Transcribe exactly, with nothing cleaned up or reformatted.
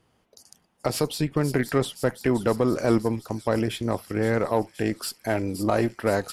A subsequent retrospective double album compilation of rare outtakes and live tracks